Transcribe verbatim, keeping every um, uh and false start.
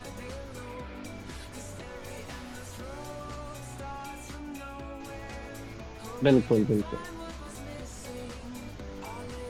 बिल्कुल, बिल्कुल।